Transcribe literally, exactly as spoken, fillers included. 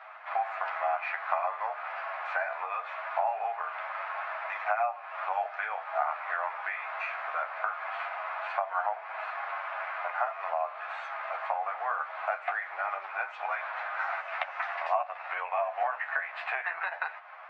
from uh, Chicago, Saint Louis, all over. These houses was all built out here on the beach for that purpose. Summer homes and hunting lodges. That's all they were. That's the reason none of them's insulated. A lot of them built out orange crates too.